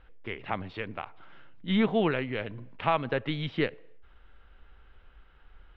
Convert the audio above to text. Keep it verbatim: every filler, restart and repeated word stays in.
给他们先打。医护人员他们在第一线，